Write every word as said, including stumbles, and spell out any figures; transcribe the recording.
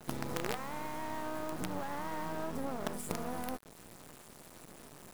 wild, wild horse.